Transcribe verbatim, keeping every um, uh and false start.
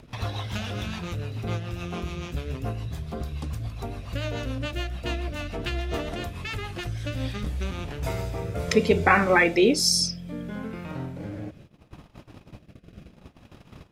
Take a band like this.